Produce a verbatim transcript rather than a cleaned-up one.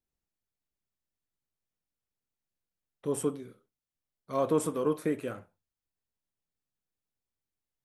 تقصد اه تقصد عروض فيك يعني.